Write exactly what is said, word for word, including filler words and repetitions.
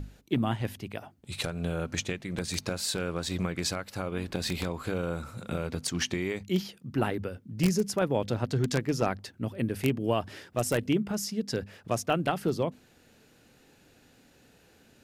immer heftiger. Ich kann äh, bestätigen, dass ich das, äh, was ich mal gesagt habe, dass ich auch äh, äh, dazu stehe. Ich bleibe. Diese zwei Worte hatte Hütter gesagt, noch Ende Februar. Was seitdem passierte, was dann dafür sorgt,